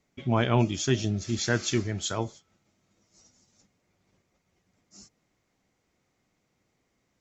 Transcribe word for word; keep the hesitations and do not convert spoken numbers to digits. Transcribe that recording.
Make my own decisions, he said to himself.